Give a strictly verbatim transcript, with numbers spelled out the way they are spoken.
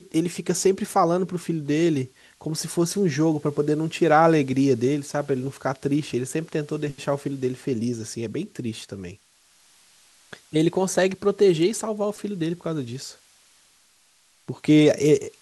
ele fica sempre falando pro filho dele como se fosse um jogo, pra poder não tirar a alegria dele, sabe? Pra ele não ficar triste. Ele sempre tentou deixar o filho dele feliz, assim. É bem triste também. Ele consegue proteger e salvar o filho dele por causa disso. Porque é,